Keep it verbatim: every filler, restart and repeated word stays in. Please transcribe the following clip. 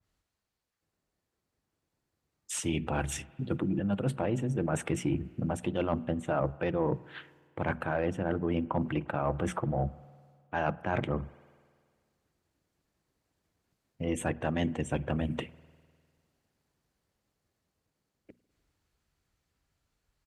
Sí, parce. Yo pues, en otros países, de más que sí, de más que ya lo han pensado, pero por acá debe ser algo bien complicado, pues como adaptarlo. Exactamente, exactamente.